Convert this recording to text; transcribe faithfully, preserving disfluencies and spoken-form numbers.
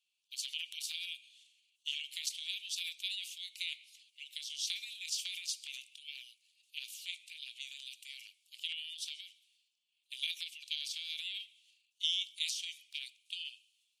Es otra cosa. Y lo que estudiamos a detalle fue que lo que sucede en la esfera espiritual afecta la vida en la Tierra. Aquí lo vamos a ver. El ángel fortaleció a Ariel y eso impactó